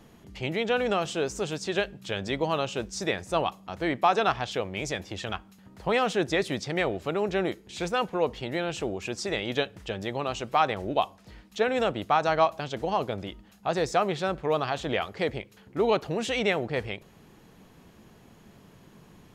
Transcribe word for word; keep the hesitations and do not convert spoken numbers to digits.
平均帧率呢是四十七帧，整机功耗呢是 七点三瓦啊，对比八加呢还是有明显提升的。同样是截取前面五分钟帧率，十三 Pro 平均呢是五十七点一帧，整机功耗呢是 八点五瓦，帧率呢比八加高，但是功耗更低。而且小米十三 Pro 呢还是 两 K 屏，如果同是 一点五 K 屏。